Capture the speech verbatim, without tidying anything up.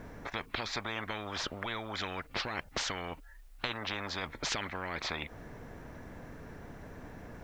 that possibly involves wheels or tracks or engines of some variety.